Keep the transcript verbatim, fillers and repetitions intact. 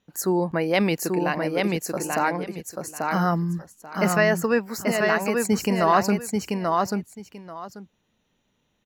zu Miami zu gelangen, Miami zu gelangen, würde ich jetzt fast sagen. Um, es war ja so, wir wussten es ja lange so, jetzt nicht genau, so nicht genau, so nicht genau, so